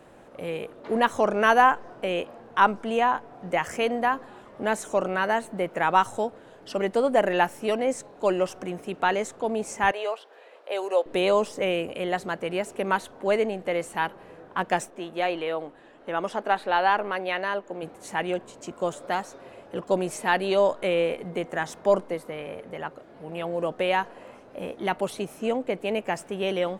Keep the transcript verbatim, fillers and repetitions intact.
eh, una jornada eh, amplia de agenda, unas jornadas de trabajo, sobre todo de relaciones con los principales comisarios europeos eh, en las materias que más pueden interesar a Castilla y León. Le vamos a trasladar mañana al comisario Chichicostas, el comisario eh, de Transportes de, de la Unión Europea, eh, la posición que tiene Castilla y León